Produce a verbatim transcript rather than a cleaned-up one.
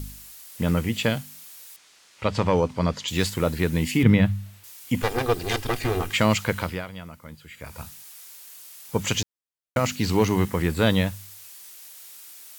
Mianowicie pracował od ponad trzydziestu lat w jednej firmie i pewnego dnia trafił na książkę Kawiarnia na końcu świata. Po przeczytaniu książki złożył wypowiedzenie